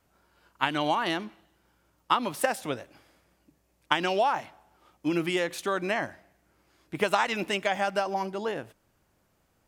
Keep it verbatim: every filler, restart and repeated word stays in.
I know I am. I'm obsessed with it. I know why. Una via extraordinaire. Because I didn't think I had that long to live.